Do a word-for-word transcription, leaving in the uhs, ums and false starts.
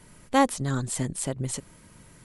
"That's nonsense," said Missus